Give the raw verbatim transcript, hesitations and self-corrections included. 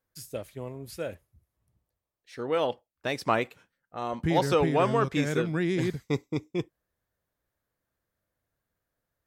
stuff you want him to say. Sure will. Thanks, Mike. Um, Peter, also, Peter, one more piece of read.